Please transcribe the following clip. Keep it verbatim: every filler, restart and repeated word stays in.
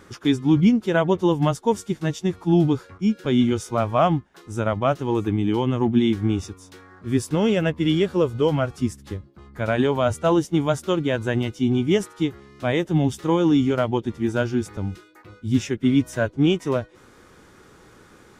Девушка из глубинки работала в московских ночных клубах и, по ее словам, зарабатывала до миллиона рублей в месяц. Весной она переехала в дом артистки. Королева осталась не в восторге от занятий невестки, поэтому устроила ее работать визажистом. Еще певица отметила,